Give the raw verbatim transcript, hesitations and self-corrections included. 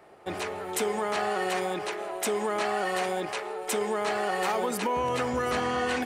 To run, to run, to run. I was born to run.